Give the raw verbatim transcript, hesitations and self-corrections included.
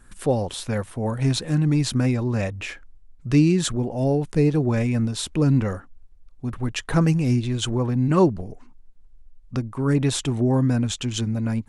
faults, therefore, his enemies may allege. These will all fade away in the splendor with which coming ages will ennoble the greatest of war ministers in the nineteenth